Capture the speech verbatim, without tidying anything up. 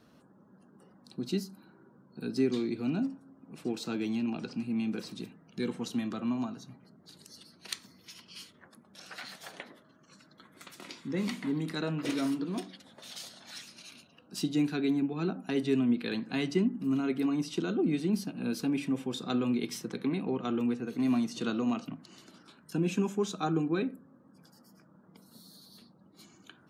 which is zero የሆነ ፎርስ አገኘን ማለት ነው ይሄ ሜምበር ሲጂ zero ፎርስ ሜምበር ነው ማለት ነው then የሚቀረን እዚህ ጋር ምንድነው ሲጂን ካገኘን በኋላ አይጄን ነው የሚቀረኝ አይጄን ምን አድርጌ ማግኘት ይችላልው using summation of force along x ተጠቅሜ or along y ተጠቅሜ ማግኘት ይችላልው ማለት ነው summation of force along y